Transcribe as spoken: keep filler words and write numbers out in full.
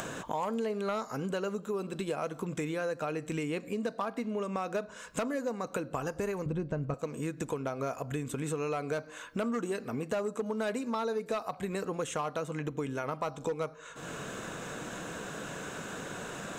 ஆன்லைன்லாம் அந்த அளவுக்கு வந்துட்டு யாருக்கும் தெரியாத காலத்திலேயே இந்த பாட்டின் மூலமாக தமிழக மக்கள் பல பேரை வந்துட்டு தன் பக்கம் ஈர்த்து கொண்டாங்க அப்படின்னு சொல்லி சொல்லலாங்க. நம்மளுடைய நமிதாவுக்கு முன்னாடி மாளவிகா அப்படின்னு ரொம்ப ஷார்ட்டாக சொல்லிட்டு போயிடலான்னா பார்த்துக்கோங்க.